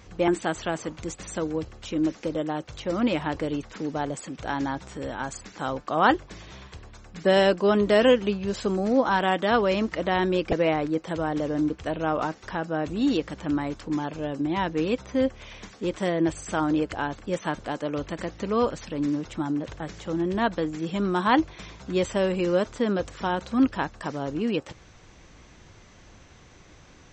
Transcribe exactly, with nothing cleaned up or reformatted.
ቢያንስ አስራ ስድስት ሰዎች መገደላቸውን የሀገሪቱ ባለስልጣናት አስታውቀዋል። በጎንደር ልዩ ስሙ አራዳ ወይም ቅዳሜ ገበያ እየተባለ በሚጠራው አካባቢ የከተማይቱ ማረሚያ ቤት የተነሳውን የእሳት ቃጠሎ ተከትሎ እስረኞች ማምለጣቸውንና በዚህም መሀል የሰው ሕይወት መጥፋቱን ከአካባቢው